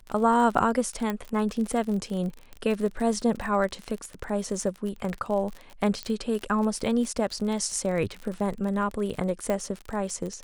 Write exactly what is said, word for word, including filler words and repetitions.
A law of August tenth, nineteen seventeen, gave the president power to fix the prices of wheat and coal and to take almost any steps necessary to prevent monopoly and excessive prices.